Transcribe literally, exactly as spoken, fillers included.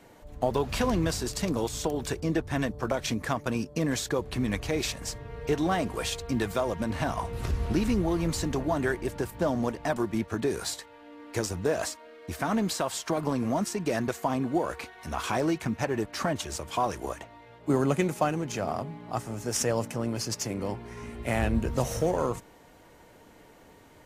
Although Killing Missus Tingle sold to independent production company Interscope Communications, it languished in development hell, leaving Williamson to wonder if the film would ever be produced. Because of this, he found himself struggling once again to find work in the highly competitive trenches of Hollywood. We were looking to find him a job off of the sale of Killing Missus Tingle, and the horror